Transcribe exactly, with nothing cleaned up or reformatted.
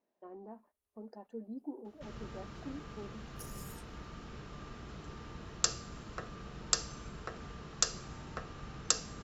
Von Katholiken und Orthodoxen wurden